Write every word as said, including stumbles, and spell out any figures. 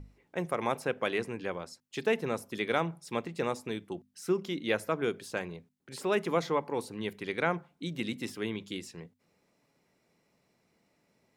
а информация полезна для вас. Читайте нас в Telegram, смотрите нас на YouTube. Ссылки я оставлю в описании. Присылайте ваши вопросы мне в Telegram и делитесь своими кейсами.